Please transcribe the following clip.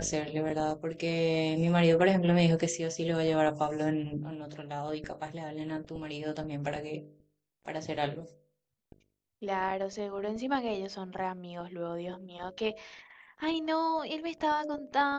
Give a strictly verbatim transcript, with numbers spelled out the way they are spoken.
hacerle, ¿verdad? Porque mi marido, por ejemplo, me dijo que sí o sí le va a llevar a Pablo en, en otro lado y capaz le hablen a tu marido también para que, para hacer algo. Claro, seguro. Encima que ellos son re amigos luego, Dios mío, que, ay no, él me estaba contando